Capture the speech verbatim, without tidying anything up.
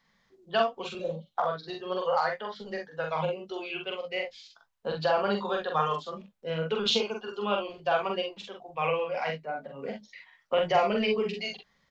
যাও অসুবিধা নেই। আবার যদি তুমি মনে করো আরেকটা অপশন দেখতে চাও তাহলে কিন্তু ইউরোপের মধ্যে আ জার্মানি খুব একটা ভালো অপশন। অ্যা তবে সেক্ষেত্রে তোমার জার্মান ল্যাঙ্গুয়েজটা খুব ভালোভাবে আয়ত্তে আনতে হবে। কারণ জার্মান ল্যাঙ্গুয়েজ যদি